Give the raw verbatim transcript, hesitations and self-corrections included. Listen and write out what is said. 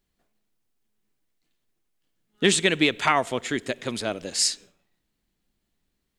There's going to be a powerful truth that comes out of this.